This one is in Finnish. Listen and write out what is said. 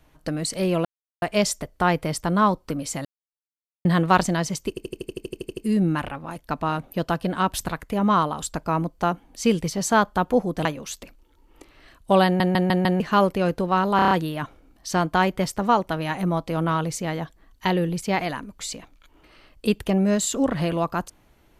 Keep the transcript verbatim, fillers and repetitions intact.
välttämättömyys ei ole este taiteesta nauttimiselle. En varsinaisesti ymmärrä vaikkapa jotakin abstraktia maalaustakaan, mutta silti se saattaa puhutella justi. Olen haltioituvaa lajia. Saan taiteesta valtavia emotionaalisia ja älyllisiä elämyksiä. Itken myös urheilua katsoa.